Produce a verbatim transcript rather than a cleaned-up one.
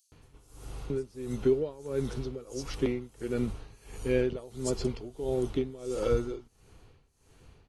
Wenn Sie im Büro arbeiten, können Sie mal aufstehen, können äh, laufen mal zum Drucker, gehen mal äh,